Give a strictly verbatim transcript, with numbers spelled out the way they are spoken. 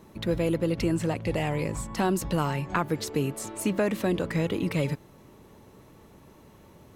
to availability in selected areas. Terms apply. Average speeds. See vodafone dot co dot uk for